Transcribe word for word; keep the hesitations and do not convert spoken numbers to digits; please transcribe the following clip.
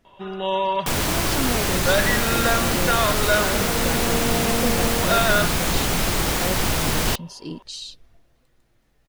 الله فإن لم تعلموا each.